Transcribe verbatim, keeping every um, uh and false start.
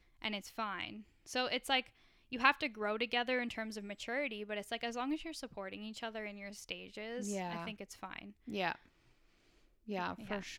and it's fine. So it's like you have to grow together in terms of maturity, but it's like as long as you're supporting each other in your stages, yeah. I think it's fine. Yeah. Yeah, for yeah.